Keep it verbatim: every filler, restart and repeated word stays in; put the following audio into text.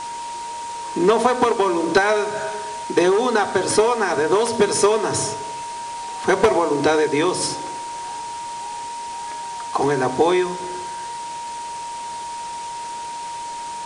No fue por voluntad de una persona, de dos personas, fue por voluntad de Dios, con el apoyo